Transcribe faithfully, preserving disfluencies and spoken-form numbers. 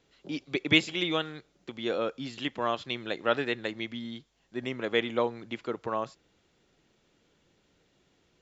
it ba~ basically you want to be a easily pronounced name like rather than like maybe the name like very long difficult to pronounce